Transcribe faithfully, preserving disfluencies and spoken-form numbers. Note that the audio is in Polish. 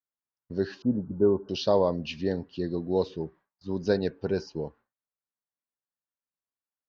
"W chwili, gdy usłyszałam dźwięk jego głosu, złudzenie prysło."